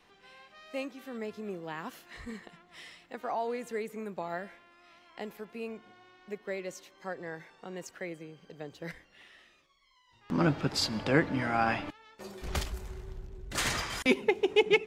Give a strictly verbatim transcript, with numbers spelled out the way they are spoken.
Thank you for making me laugh, and for always raising the bar, and for being the greatest partner on this crazy adventure. I'm gonna put some dirt in your eye.